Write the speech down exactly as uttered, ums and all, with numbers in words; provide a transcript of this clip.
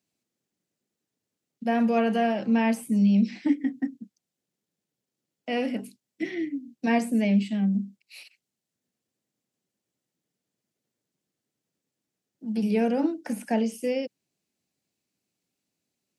Ben bu arada Mersinliyim. Evet. Mersin'deyim şu anda. Biliyorum. Kız Kalesi